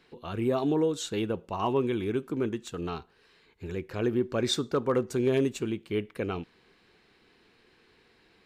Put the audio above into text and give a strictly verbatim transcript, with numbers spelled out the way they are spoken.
அறியாமலோ செய்த பாவங்கள் இருக்கும் என்று சொன்னால் எங்களை கழுவி பரிசுத்தப்படுத்துங்கன்னு சொல்லி கேட்க நாம்